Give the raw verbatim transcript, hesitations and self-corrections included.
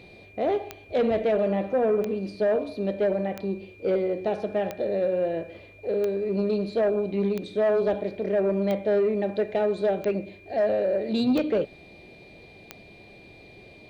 Eh? E me te wana kolu linsous, me te wana ki tässä pärt un linsou, du linsous, après tu rewan met una auto causa, enfin, linje ke.